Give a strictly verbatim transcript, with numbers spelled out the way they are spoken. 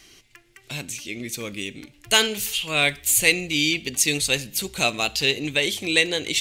Hat sich irgendwie so ergeben. Dann fragt Sandy bzw. Zuckerwatte, in welchen Ländern ich